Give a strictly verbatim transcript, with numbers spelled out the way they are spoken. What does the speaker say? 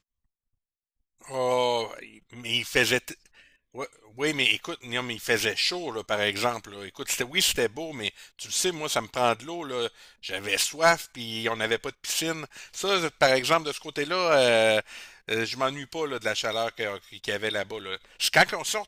Oh, mais il faisait. t- Ouais, oui, mais écoute, non, mais il faisait chaud, là, par exemple. Là. Écoute, c'était, oui, c'était beau, mais tu le sais, moi, ça me prend de l'eau, là. J'avais soif, puis on n'avait pas de piscine. Ça, par exemple, de ce côté-là, euh, euh, je m'ennuie pas, là, de la chaleur que- qu'il y avait là-bas, là. C'est quand on sort